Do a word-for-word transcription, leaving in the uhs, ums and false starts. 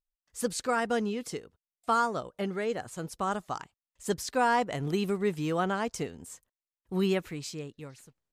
Subscribe on YouTube. Follow and rate us on Spotify. Subscribe and leave a review on iTunes. We appreciate your support.